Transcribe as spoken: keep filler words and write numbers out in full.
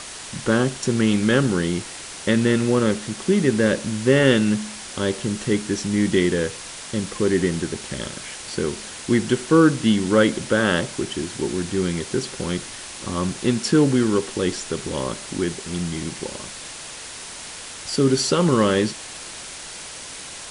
back to main memory, and then when I've completed that, then I can take this new data and put it into the cache. So we've deferred the write back, which is what we're doing at this point, um, until we replace the block with a new block. So to summarize,